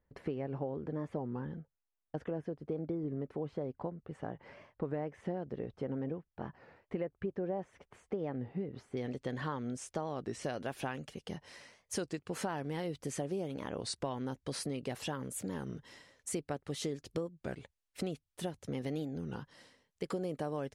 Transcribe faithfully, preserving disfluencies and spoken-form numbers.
åt fel håll den här sommaren. Jag skulle ha suttit i en bil med två tjejkompisar på väg söderut genom Europa till ett pittoreskt stenhus i en liten hamnstad i södra Frankrike. Suttit på färmiga uteserveringar och spanat på snygga fransmän, sippat på kylt bubbel, fnittrat med väninnorna. Det kunde inte ha varit